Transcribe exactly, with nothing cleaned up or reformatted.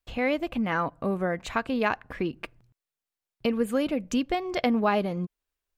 carry the canal over Chakayat Creek. It was later deepened and widened